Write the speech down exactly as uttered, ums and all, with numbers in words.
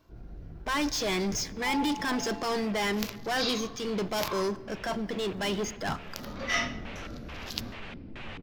By chance, Randy comes upon them while visiting the bubble, accompanied by his dog.